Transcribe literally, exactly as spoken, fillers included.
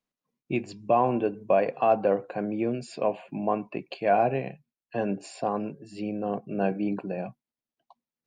It is bounded by other communes of Montechiari and San Zeno Naviglio.